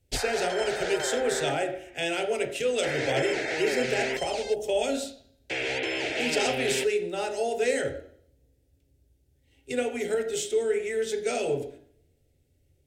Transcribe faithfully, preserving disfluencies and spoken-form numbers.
says, I want to commit suicide and I want to kill everybody, isn't that probable cause? He's obviously not all there. You know, we heard the story years ago of